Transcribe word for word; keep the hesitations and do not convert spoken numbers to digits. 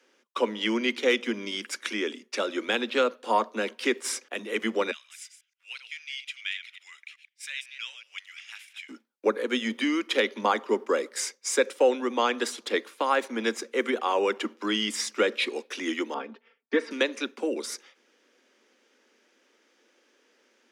Communicate your needs clearly. Tell your manager, partner, kids, and everyone else what you need to make it work. Say no when you have to. Whatever you do, take micro breaks. Set phone reminders to take five minutes every hour to breathe, stretch, or clear your mind. This mental pause